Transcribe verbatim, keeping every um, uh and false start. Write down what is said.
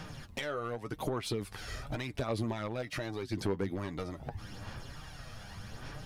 error over the course of an eight thousand mile leg translates into a big win, doesn't it?